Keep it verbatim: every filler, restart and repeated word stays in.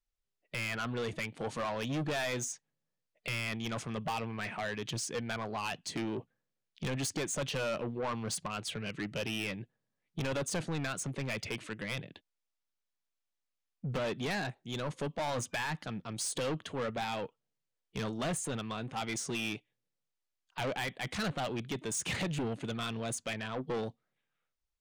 And I'm really thankful for all of you guys. And, you know, from the bottom of my heart, it just, it meant a lot to, you know, just get such a, a warm response from everybody. And, you know, that's definitely not something I take for granted. But yeah, you know, football is back. I'm I'm stoked. We're about, you know, less than a month. Obviously, I I, I kind of thought we'd get the schedule for the Mountain West by now. We'll